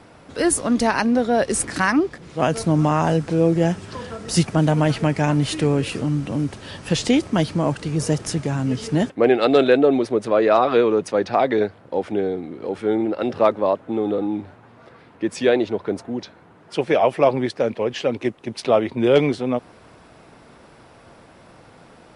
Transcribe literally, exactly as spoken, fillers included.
ist und der andere ist krank. Als Normalbürger sieht man da manchmal gar nicht durch und, und versteht manchmal auch die Gesetze gar nicht. Ne? Ich meine, in anderen Ländern muss man zwei Jahre oder zwei Tage auf, eine, auf einen Antrag warten und dann geht es hier eigentlich noch ganz gut. So viele Auflagen, wie es da in Deutschland gibt, gibt es, glaube ich, nirgends.